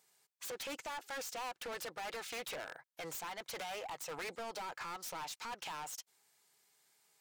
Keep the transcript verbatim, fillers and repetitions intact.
So take that first step towards a brighter future and sign up today at Cerebral dot com slash podcast